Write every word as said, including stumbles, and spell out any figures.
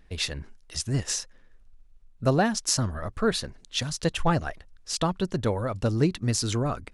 is this. The last summer, a person, just at twilight, stopped at the door of the late Missus Rugg.